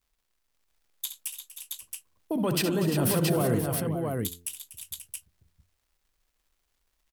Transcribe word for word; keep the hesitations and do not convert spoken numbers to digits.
Ụbọchị ole dị na Febụwarị?